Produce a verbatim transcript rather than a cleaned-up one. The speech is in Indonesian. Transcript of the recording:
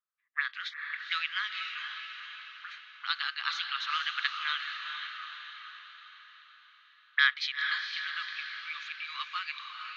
Nah terus join lagi, terus agak-agak asik lah soalnya udah pada kenal gitu. Nah di situ tuh kita udah bikin video-video apa gitu.